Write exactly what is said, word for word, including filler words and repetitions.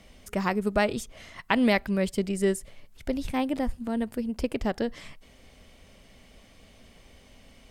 Gehagel, wobei ich anmerken möchte, dieses, ich bin nicht reingelassen worden, obwohl ich ein Ticket hatte.